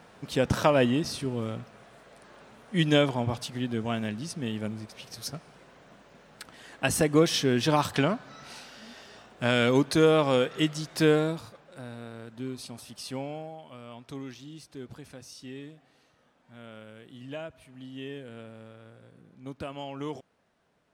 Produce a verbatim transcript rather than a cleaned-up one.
qui a travaillé sur euh, une œuvre en particulier de Brian Aldiss, mais il va nous expliquer tout ça. À sa gauche, Gérard Klein, euh, auteur, euh, éditeur euh, de science-fiction, euh, anthologiste, préfacier. Euh, il a publié euh, notamment Le